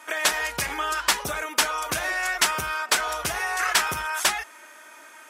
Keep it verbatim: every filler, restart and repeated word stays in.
siempre el tema. Tú eres un problema, problema.